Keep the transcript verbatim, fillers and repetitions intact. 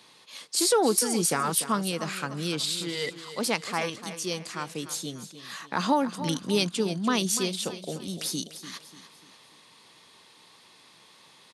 其实我自己想要创业的行业是，我想开一间咖啡厅，然后里面就卖一些手工艺品。